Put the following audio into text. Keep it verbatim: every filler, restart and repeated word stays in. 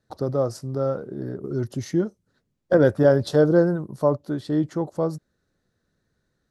noktada aslında e, örtüşüyor. Evet, yani çevrenin farklı şeyi çok fazla.